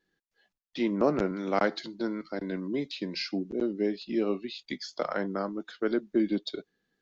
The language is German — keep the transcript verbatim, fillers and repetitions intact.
Die Nonnen leiteten eine Mädchenschule, welche ihre wichtigste Einnahmequelle bildete.